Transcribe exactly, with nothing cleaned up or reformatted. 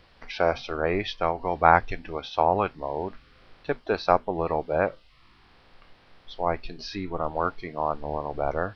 Access erased. I'll go back into a solid mode. Tip this up a little bit so I can see what I'm working on a little better.